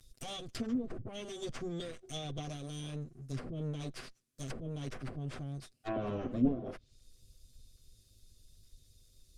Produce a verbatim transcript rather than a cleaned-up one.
Um, can you explain what you meant uh, by that line? The some nights, uh, some nights the sun shines. Uh, yeah.